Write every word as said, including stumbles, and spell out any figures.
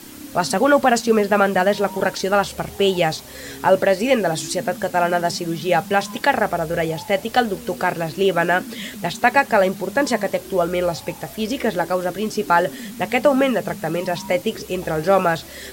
La segona operació més demandada és la correcció de les parpelles. El president de la Societat Catalana de Cirurgia Plàstica, Reparadora i Estètica, el doctor Carles Líbana, destaca que la importància que té actualment l'aspecte físic és la causa principal d'aquest augment de tractaments estètics entre els homes.